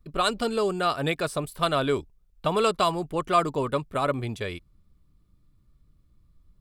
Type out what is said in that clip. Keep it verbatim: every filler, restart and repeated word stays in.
ఈ ప్రాంతంలో ఉన్న అనేక సంస్థానాలు తమలో తాము పోట్లాడుకోవడం ప్రారంభించాయి.